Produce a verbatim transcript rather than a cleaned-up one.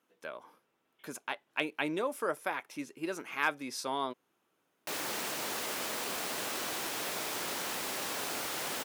though, because I, I, I know for a fact he's he doesn't have these songs.